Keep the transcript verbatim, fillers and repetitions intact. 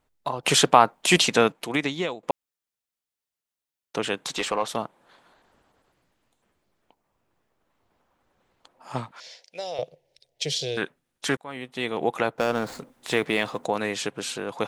哦，就是把具体的独立的业务都是自己说了算。啊，那就是是，这关于这个 work-life balance 这边和国内是不是会